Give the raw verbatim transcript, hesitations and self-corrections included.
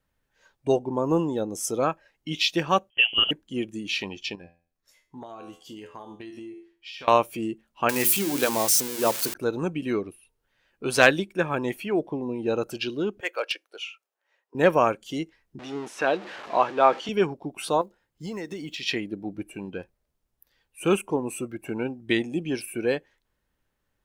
Dogmanın yanı sıra içtihat yapıp girdi işin içine. Maliki, Hanbeli, Şafii, Hanefi ulemasının yaptıklarını biliyoruz. Özellikle Hanefi okulunun yaratıcılığı pek açıktır. Ne var ki dinsel, ahlaki ve hukuksal yine de iç içeydi bu bütünde. Söz konusu bütünün belli bir süre